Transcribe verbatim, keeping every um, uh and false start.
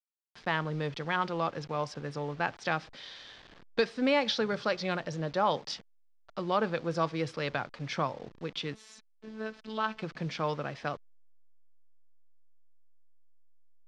family moved around a lot as well, so there's all of that stuff. But for me, actually reflecting on it as an adult, a lot of it was obviously about control, which is the lack of control that I felt